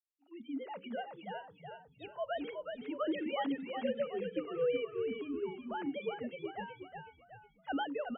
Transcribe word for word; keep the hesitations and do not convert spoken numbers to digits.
직원을 위한 표정으로 직원을 위한 반드시 하겠습니다. 삼만 명